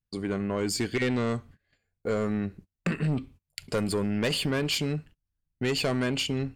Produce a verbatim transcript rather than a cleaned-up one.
so wieder eine neue Sirene, ähm, dann so ein Mech-Menschen, Mecha-Menschen,